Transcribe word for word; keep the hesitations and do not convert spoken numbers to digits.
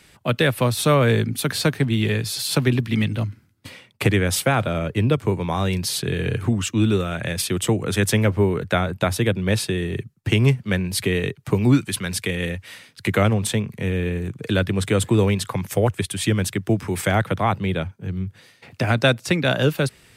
Og derfor så, så, så, kan vi, så vil det blive mindre. Kan det være svært at ændre på, hvor meget ens øh, hus udleder af C O to? Altså jeg tænker på, at der, der er sikkert en masse penge, man skal punge ud, hvis man skal, skal gøre nogle ting. Øh, eller det måske også gå ud over ens komfort, hvis du siger, at man skal bo på færre kvadratmeter. Øh. Der, der er ting, der er adfærds